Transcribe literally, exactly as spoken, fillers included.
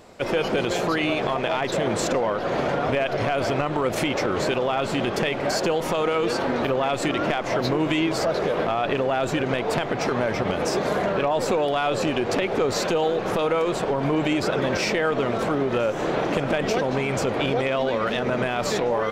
That is free on the iTunes store that has a number of features. It allows you to take still photos, it allows you to capture movies, uh, it allows you to make temperature measurements. It also allows you to take those still photos or movies and then share them through the conventional means of email or M M S or